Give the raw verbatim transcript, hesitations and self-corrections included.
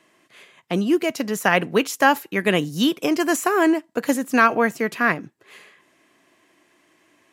And you get to decide which stuff you're going to yeet into the sun because it's not worth your time.